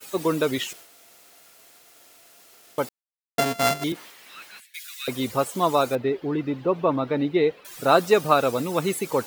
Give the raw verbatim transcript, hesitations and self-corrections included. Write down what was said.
ಗೊಂಡ ವಿಶ್ವ ಭಸ್ಮವಾಗದೆ ಉಳಿದಿದ್ದೊಬ್ಬ ಮಗನಿಗೆ ರಾಜ್ಯಭಾರವನ್ನು ವಹಿಸಿಕೊಟ್ಟ.